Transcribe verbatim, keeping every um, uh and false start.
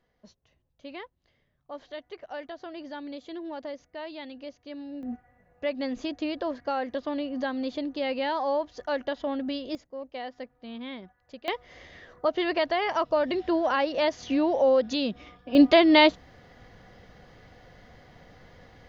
ठीक है। Obstetric ultrasound examination हुआ था इसका, यानी कि इसकी प्रेगनेंसी थी तो उसका अल्ट्रासाउंड एग्जामिनेशन किया गया। ऑब्स अल्ट्रासाउंड भी इसको कह सकते हैं, ठीक है। और फिर वो कहता है according to I S U O ji international